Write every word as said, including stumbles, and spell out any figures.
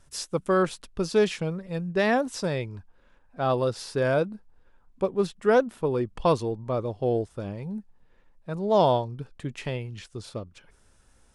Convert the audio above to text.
"It's the first position in dancing," Alice said, but was dreadfully puzzled by the whole thing, and longed to change the subject.